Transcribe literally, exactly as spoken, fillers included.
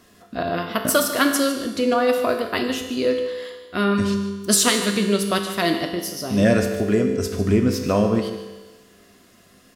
äh, hat ja. das Ganze, die neue Folge reingespielt. Ähm, das scheint wirklich nur Spotify und Apple zu sein. Naja, das Problem, das Problem ist, glaube ich,